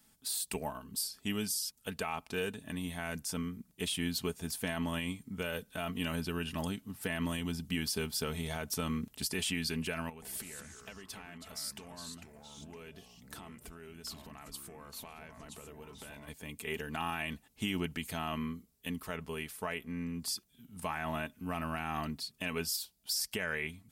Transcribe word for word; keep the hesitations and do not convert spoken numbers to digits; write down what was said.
storms. He was adopted, and he had some issues with his family that, um, you know, his original family was abusive, so he had some just issues in general with fear. Every time a storm would come through, this was when I was four or five, my brother would have been, I think, eight or nine, he would become incredibly frightened, violent, run around, and it was scary.